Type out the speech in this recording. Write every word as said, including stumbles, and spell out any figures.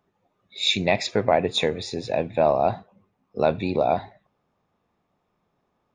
She next provided services at Vella, La Villa.